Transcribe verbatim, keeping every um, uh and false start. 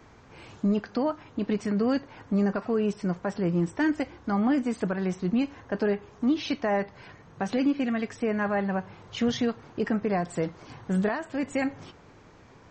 Никто не претендует ни на какую истину в последней инстанции, но мы здесь собрались с людьми, которые не считают последний фильм Алексея Навального чушью и компиляцией. Здравствуйте!